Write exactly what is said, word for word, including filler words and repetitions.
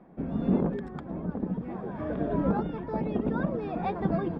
которые черные, это будет